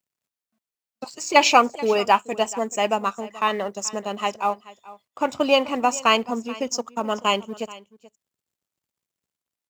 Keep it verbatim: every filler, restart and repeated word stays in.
Das ist ja schon cool dafür, dass man's selber machen kann und dass man dann halt auch kontrollieren kann, was reinkommt, wie viel Zucker man reintut. Jetzt